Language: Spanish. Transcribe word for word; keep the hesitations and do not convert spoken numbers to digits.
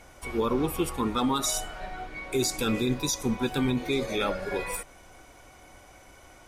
O arbustos con ramas escandentes completamente glabros.